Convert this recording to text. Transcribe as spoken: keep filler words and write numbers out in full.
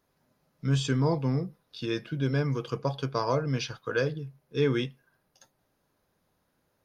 Monsieur Mandon, qui est tout de même votre porte-parole, mes chers collègues ? Eh oui